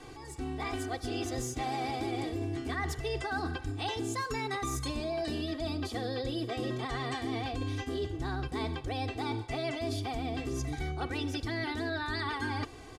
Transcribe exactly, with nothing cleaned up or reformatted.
That's what Jesus said. God's people ate some and are still, eventually they died. Eating of that bread that perishes or brings eternal life.